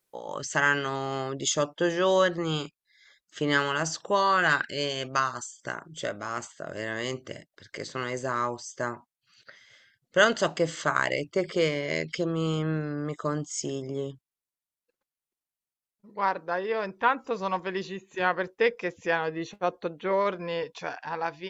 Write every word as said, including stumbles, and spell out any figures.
o saranno diciotto giorni, finiamo la scuola e basta, cioè basta veramente perché sono esausta. Però non so che fare, te che, che mi, mi consigli? Guarda, io intanto sono felicissima per te che siano diciotto giorni, cioè alla fine